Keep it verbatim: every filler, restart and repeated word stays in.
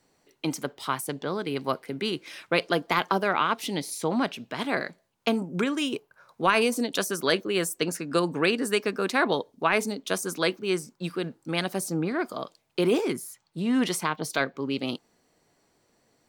into the possibility of what could be, right? Like that other option is so much better. And really, why isn't it just as likely as things could go great as they could go terrible? Why isn't it just as likely as you could manifest a miracle? It is. You just have to start believing.